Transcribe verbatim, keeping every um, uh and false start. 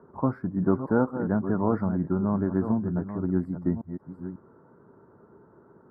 proche du docteur et l'interroge en lui donnant les raisons de ma curiosité.